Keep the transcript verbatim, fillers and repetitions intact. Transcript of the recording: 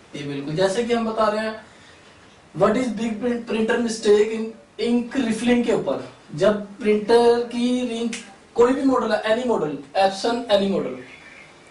ये बिल्कुल जैसे कि हम बता रहे हैं what is big printer mistake in ink refilling के ऊपर। जब प्रिंटर की इंक कोई भी मॉडल है, any model, Epson any model,